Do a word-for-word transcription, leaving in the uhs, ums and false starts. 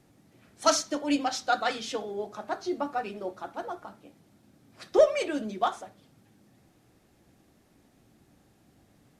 刺しておりました大小を形ばかりの刀掛け、ふと見る庭先、